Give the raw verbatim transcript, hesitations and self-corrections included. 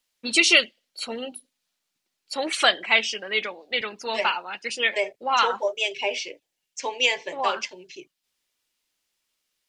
你就是从从粉开始的那种那种做法吗？就是对，哇，从和面开始，从面粉到成品。